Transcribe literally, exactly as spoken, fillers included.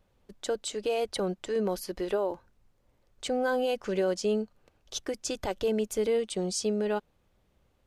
저축의 전투 모습으로 중앙에 그려진 키쿠치 타케미츠를 중심으로